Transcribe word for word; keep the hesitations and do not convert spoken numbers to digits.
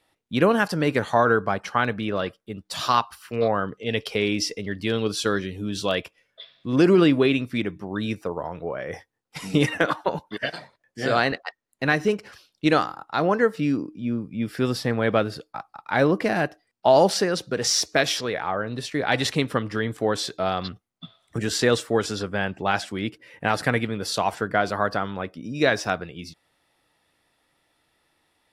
you don't have to make it harder by trying to be like in top form in a case and you're dealing with a surgeon who's like literally waiting for you to breathe the wrong way, you know? Yeah. yeah. So, and, and I think, you know, I wonder if you, you, you feel the same way about this. I look at all sales, but especially our industry. I just came from Dreamforce, um, which is Salesforce's event last week. And I was kind of giving the software guys a hard time. I'm like, you guys have an easy